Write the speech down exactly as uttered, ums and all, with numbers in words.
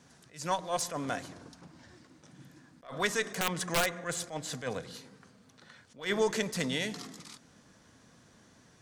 is not lost on me. But with it comes great responsibility. We will continue